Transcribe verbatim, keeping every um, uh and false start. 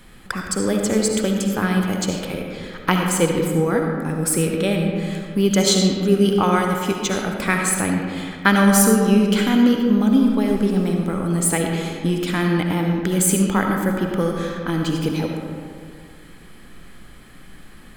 Capital letters, twenty-five at checkout. I have said it before, I will say it again. We Edition really are the future of casting. And also you can make money while being a member on the site. You can um, be a scene partner for people and you can help